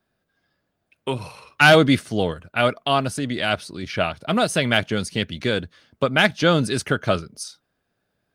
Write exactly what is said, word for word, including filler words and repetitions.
Oh. I would be floored. I would honestly be absolutely shocked. I'm not saying Mac Jones can't be good, but Mac Jones is Kirk Cousins.